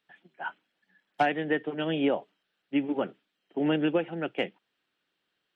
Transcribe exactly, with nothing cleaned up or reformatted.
바이든 대통령은 이어 미국은 동맹들과 협력해